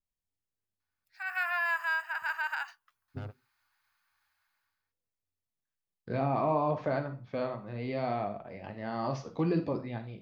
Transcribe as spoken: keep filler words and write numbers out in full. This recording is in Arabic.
لا اه اه فعلا فعلا هي، يعني أنا أص... كل الب... يعني